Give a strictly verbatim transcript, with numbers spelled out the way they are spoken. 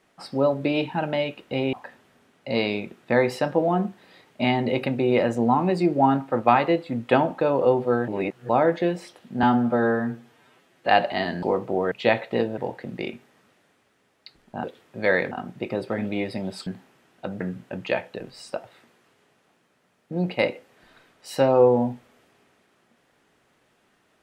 will be how to make a, a very simple one, and it can be as long as you want, provided you don't go over the largest number that n scoreboard objective can be. Uh, very um, because we're going to be using this objective stuff. Okay, so